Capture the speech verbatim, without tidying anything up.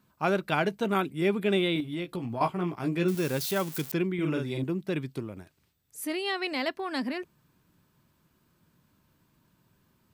அதற்கு அடுத்த நாள் ஏவுகணையை இயக்கும் வாகனம் அங்கிருந்து ரஷ்யாவுக்கு திரும்பியுள்ளது என்றும் தெரிவித்துள்ளனர். சிரியாவின் அலெப்போ நகரில்